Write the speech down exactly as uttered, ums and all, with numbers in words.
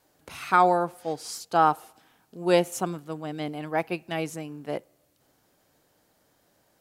powerful stuff with some of the women and recognizing that